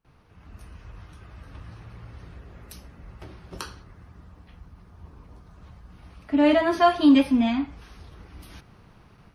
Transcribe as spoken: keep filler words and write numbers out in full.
黒色の商品ですね。